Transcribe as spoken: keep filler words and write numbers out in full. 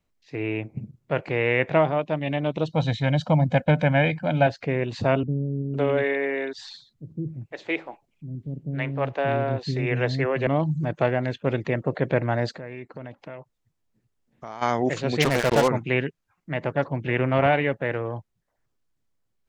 Sí, porque he trabajado también en otras posiciones como intérprete médico en las que el saldo es, es fijo. No importa si recibo ya o no, me pagan es por el tiempo que permanezca ahí conectado. Ah, uf, Eso sí, mucho me toca mejor. cumplir, me toca cumplir un horario, pero